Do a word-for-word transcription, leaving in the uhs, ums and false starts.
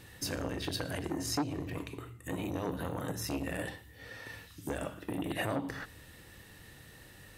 Certainly, it's just that I didn't see him drinking, and he knows I want to see that. Now, do you need help?